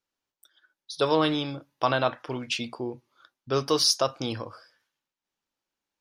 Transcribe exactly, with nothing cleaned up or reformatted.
S dovolením, pane nadporučíku, byl to statný hoch.